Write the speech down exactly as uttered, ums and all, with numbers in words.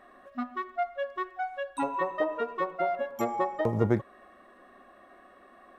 The big